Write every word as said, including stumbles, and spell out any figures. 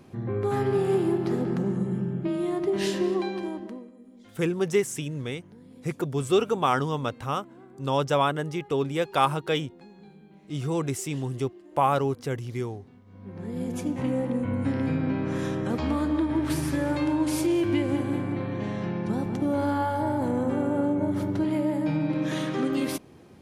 Film जे scene में हिक बुज़ुर्ग माण्हूअ मथां नौजवाननि जी टोलीअ काह कई। इहो ॾिसी मुंहिंजो पारो चढ़ी वियो।